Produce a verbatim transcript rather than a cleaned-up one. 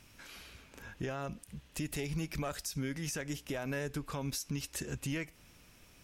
Ja, die Technik macht es möglich, sage ich gerne. Du kommst nicht direkt